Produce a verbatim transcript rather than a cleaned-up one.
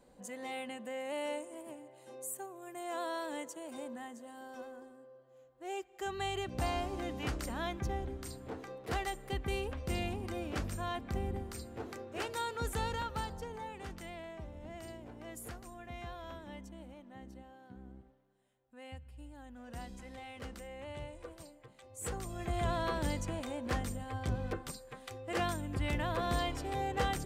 जलैण दे सोहणिया जे ना जा। वेख मेरे पैर दी झांझर खड़कदी तेरे खातिर, इन्हां नूं जरा वज लैण दे सोहणिया जे ना जा। वे अखियां नूं रज लैण दे सोहणिया जे ना जा। रांझणा जे ना